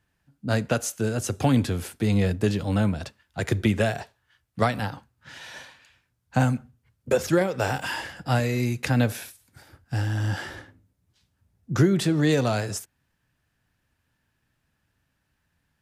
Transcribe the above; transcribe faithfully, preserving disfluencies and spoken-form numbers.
Like that's the that's the point of being a digital nomad. I could be there right now. Um, but throughout that, I kind of uh, grew to realize